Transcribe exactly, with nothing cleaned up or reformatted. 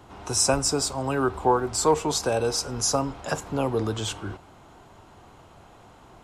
The census only recorded social status and some ethno-religious group.